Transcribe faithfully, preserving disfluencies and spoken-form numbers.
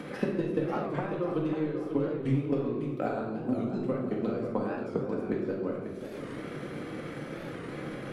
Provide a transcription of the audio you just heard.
I've had over the years where people um, wouldn't recognize my accent as being that way.